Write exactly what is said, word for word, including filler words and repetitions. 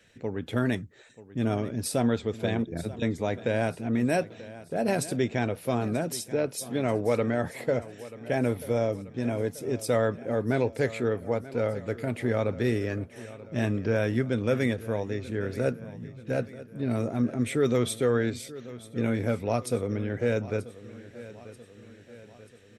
people returning, you know, in summers with families and things like that. I mean, that that has to be kind of fun. That's that's you know what America kind of uh, you know it's it's our our mental picture of what uh, the country ought to be, and and uh, you've been living it for all these years. That that you know I'm I'm sure those stories, you know, you have lots of them in your head that